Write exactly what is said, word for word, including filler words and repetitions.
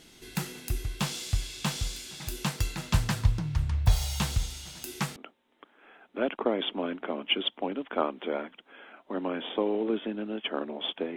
That Christ mind conscious point of contact where my soul is in an eternal state.